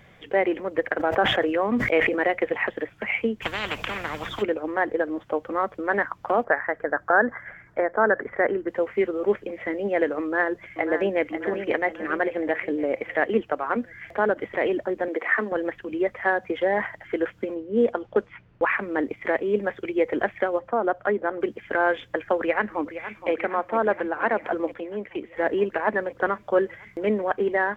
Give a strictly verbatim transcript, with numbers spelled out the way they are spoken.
إجباري لمدة أربعة عشر يوم في مراكز الحجر الصحي. كذلك يمنع وصول العمال إلى المستوطنات منع قاطع، هكذا قال. طالب إسرائيل بتوفير ظروف إنسانية للعمال الذين يبيتون في أماكن عملهم داخل إسرائيل. طبعا طالب إسرائيل أيضا بتحمل مسؤوليتها تجاه فلسطينيي القدس، وحمل إسرائيل مسؤولية الأسرى، وطالب أيضا بالإفراج الفوري عنهم. كما طالب العرب المقيمين في إسرائيل بعدم التنقل من وإلى